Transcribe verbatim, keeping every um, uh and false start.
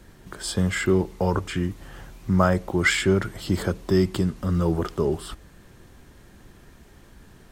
sensual orgy, Mike was sure he had taken an overdose.